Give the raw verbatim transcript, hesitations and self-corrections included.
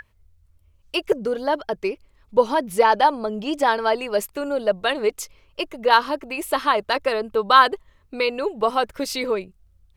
ਇੱਕ ਦੁਰਲੱਭ ਅਤੇ ਬਹੁਤ ਜ਼ਿਆਦਾ ਮੰਗੀ ਜਾਣ ਵਾਲੀ ਵਸਤੂ ਨੂੰ ਲੱਭਣ ਵਿੱਚ ਇੱਕ ਗ੍ਰਾਹਕ ਦੀ ਸਹਾਇਤਾ ਕਰਨ ਤੋਂ ਬਾਅਦ ਮੈਨੂੰ ਬਹੁਤ ਖੁਸ਼ੀ ਹੋਈ।